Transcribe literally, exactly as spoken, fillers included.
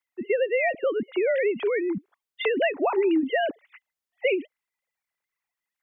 She was here until the security, Jordan. She was like, what were you just... Say...